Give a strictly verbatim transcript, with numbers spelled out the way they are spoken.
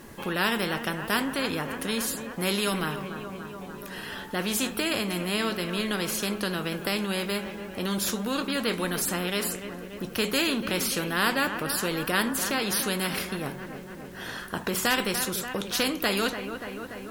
Popular de la cantante y actriz Nelly Omar. La visité en enero de mil novecientos noventa y nueve en un suburbio de Buenos Aires y quedé impresionada por su elegancia y su energía. A pesar de sus ochenta y ocho